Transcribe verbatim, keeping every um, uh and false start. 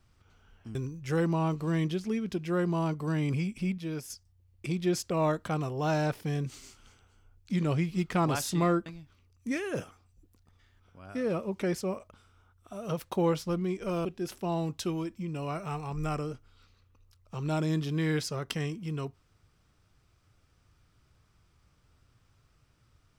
And Draymond Green, just leave it to Draymond Green. He he just he just started kind of laughing. You know, he, he kind of smirked. Yeah. Wow. Yeah. Okay. So, uh, of course, let me uh, put this phone to it. You know, I, I'm not a I'm not an engineer, so I can't, you know,